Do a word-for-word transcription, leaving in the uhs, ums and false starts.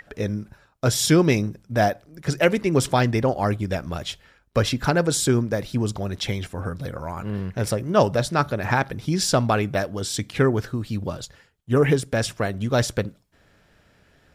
And assuming that, because everything was fine, they don't argue that much. But she kind of assumed that he was going to change for her later on. Mm. And it's like, no, that's not going to happen. He's somebody that was secure with who he was. You're his best friend. You guys spent